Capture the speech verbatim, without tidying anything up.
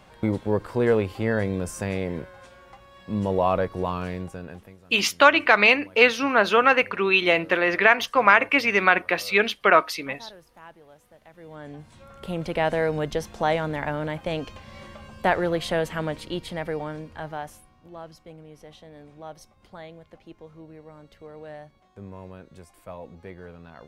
Històricament és una zona de cruïlla entre les grans comarques i demarcacions pròximes. That really shows how much each and every one of us loves being a musician and loves playing with the people who we were on tour with. The moment just felt bigger than that.